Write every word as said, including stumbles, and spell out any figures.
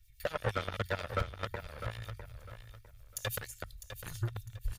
è fresca, è fresca.